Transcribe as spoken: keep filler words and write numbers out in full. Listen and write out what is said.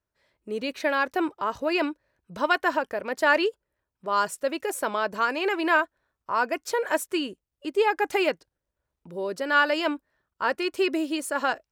निरीक्षणार्थम् आह्वयं भवतः कर्मचारी वास्तविकसमाधानेन विना आगच्छन् अस्ति इति अकथयत्। भोजनालयम् अतिथिभिः सह